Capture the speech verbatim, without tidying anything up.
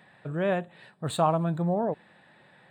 read, or Sodom and Gomorrah.